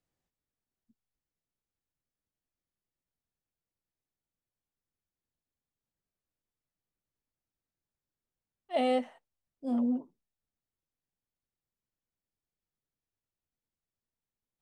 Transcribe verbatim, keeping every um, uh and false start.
哎，嗯，